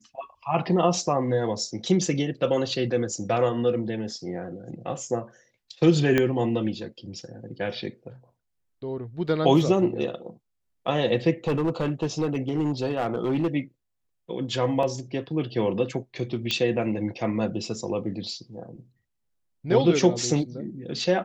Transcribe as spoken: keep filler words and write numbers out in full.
Farkını asla anlayamazsın. Kimse gelip de bana şey demesin, ben anlarım demesin yani. Hani asla söz veriyorum anlamayacak kimse yani gerçekten. Doğru. Bu O denendi zaten yüzden ya. ya, aynen, efekt pedalı kalitesine de gelince yani öyle bir o cambazlık yapılır ki orada çok kötü bir şeyden de mükemmel bir ses alabilirsin yani. Ne Orada oluyor çok genelde sın içinde? şey